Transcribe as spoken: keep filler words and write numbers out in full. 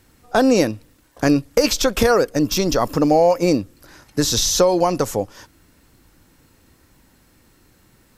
onion and extra carrot and ginger. I put them all in. This is so wonderful.